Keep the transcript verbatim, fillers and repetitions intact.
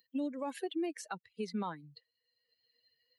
Lord Rufford makes up his mind.